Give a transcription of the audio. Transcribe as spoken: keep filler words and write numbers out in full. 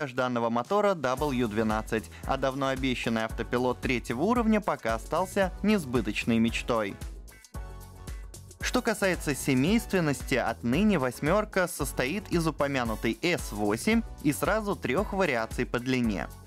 данного мотора дабл ю двенадцать, а давно обещанный автопилот третьего уровня пока остался несбыточной мечтой. Что касается семейственности, отныне восьмерка состоит из упомянутой эс восемь и сразу трех вариаций по длине.